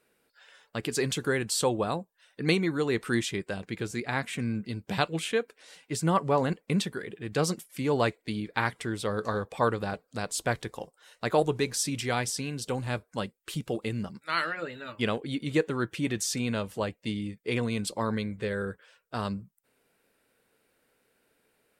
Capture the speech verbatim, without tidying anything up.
Like, it's integrated so well. It made me really appreciate that, because the action in Battleship is not well in- integrated. It doesn't feel like the actors are, are a part of that that spectacle. Like, all the big C G I scenes don't have, like, people in them. Not really, no. You know, you, you get the repeated scene of, like, the aliens arming their... Um,